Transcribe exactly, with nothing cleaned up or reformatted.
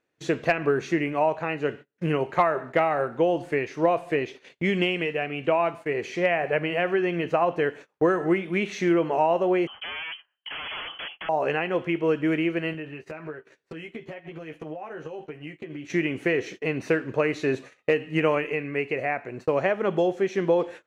September, shooting all kinds of, you know, carp, gar, goldfish, rough fish, you name it. I mean, dogfish, shad. I mean, everything that's out there. We're, we we shoot them all the way. And I know people that do it even into December. So you could technically, if the water's open, you can be shooting fish in certain places, and you know, and make it happen. So having a bow fishing boat